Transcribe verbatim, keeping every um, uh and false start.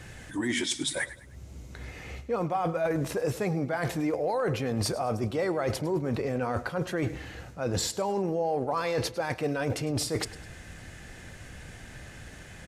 egregious mistake. You know, Bob, uh, th- thinking back to the origins of the gay rights movement in our country, uh, the Stonewall riots back in nineteen sixty.